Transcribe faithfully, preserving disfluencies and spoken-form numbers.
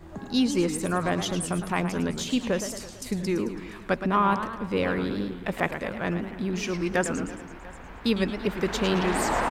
easiest intervention sometimes and the cheapest to do, but not very effective, and usually doesn't, even if the changes